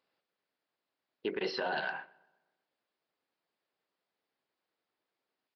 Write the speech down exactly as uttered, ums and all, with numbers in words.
Qué pesada.